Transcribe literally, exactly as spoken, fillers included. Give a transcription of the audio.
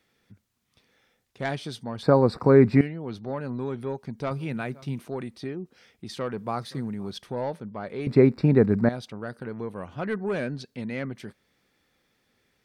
Cassius Marcellus Clay Junior was born in Louisville, Kentucky in nineteen forty-two. He started boxing when he was twelve, and by age eighteen had amassed a record of over one hundred wins in amateur